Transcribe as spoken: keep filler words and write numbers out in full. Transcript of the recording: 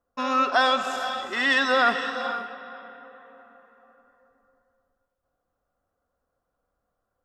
الأفئدة